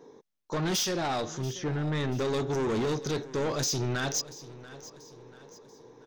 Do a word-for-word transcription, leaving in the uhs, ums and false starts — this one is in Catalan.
Coneixerà el funcionament de la grua i el tractor assignats